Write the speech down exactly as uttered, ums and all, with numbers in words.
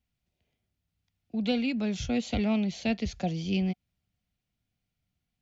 удали большой соленый сет из корзины